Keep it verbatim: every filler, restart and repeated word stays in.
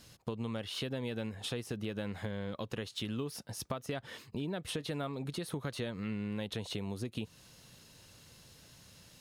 pod numer siedem jeden sześćset jeden o treści luz, spacja i napiszecie nam, gdzie słuchacie najczęściej muzyki.